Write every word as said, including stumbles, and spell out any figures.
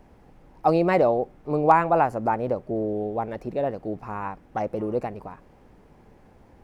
เอางี้ไหมเดี๋ยวมึงว่างเวลาสัปดาห์นี้เดี๋ยวกูวันอาทิตย์ก็ได้เดี๋ยวกูพาไปไปดูด้วยกันดีกว่า